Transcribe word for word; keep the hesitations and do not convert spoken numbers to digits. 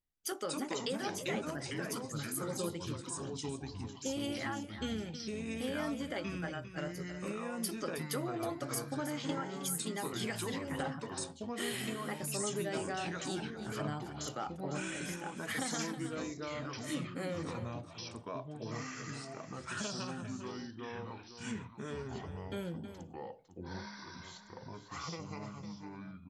ちょっと、なんか江戸時代とかだったらちょっと想像できる。想像できる。平安、うん。平安時代とかだったらちょっと、ちょっと縄文とかそこまで平和に好きな気がするから、なんかそのぐらいがいいかなとか思ったりした。なんかそのぐらいがいいかなとか思ったりした。なんかそのぐらいがいいかなとか思ったりした。なんかそのぐらいが